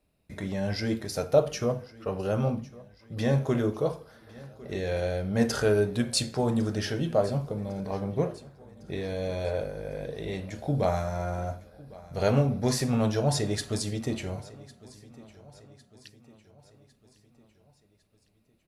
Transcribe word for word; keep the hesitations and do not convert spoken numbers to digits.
et qu'il y a un jeu et que ça tape, tu vois. Genre vraiment bien collé au corps. Et euh, mettre euh, deux petits poids au niveau des chevilles, par exemple, comme dans Dragon Ball. Et, euh, et du coup, bah, vraiment bosser mon endurance et l'explosivité, tu vois.